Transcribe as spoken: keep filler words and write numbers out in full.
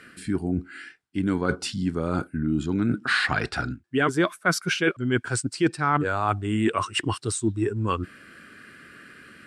Führung innovativer Lösungen scheitern. Wir haben sehr oft festgestellt, wenn wir präsentiert haben, ja, nee, ach, ich mache das so wie immer.